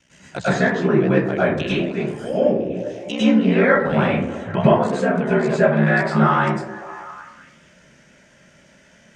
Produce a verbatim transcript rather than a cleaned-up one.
essentially with a gaping hole in the airplane, Boeing seven thirty-seven MAX nines